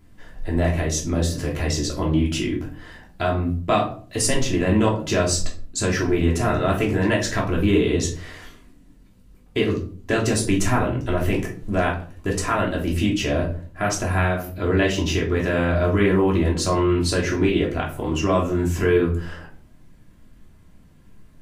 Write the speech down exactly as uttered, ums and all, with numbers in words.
In their case, most of the cases on YouTube. Um, but essentially, they're not just social media talent. I think in the next couple of years, it'll they'll just be talent. And I think that the talent of the future has to have a relationship with a, a real audience on social media platforms rather than through